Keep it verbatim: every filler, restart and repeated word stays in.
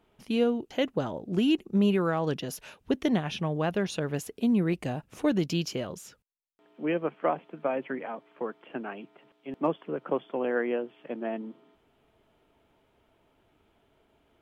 Theo Tidwell, lead meteorologist with the National Weather Service in Eureka, for the details. We have a frost advisory out for tonight in most of the coastal areas, and then